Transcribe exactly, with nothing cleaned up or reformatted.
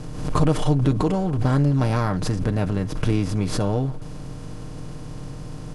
Could have hugged the good old man in my arms, his benevolence pleased me so.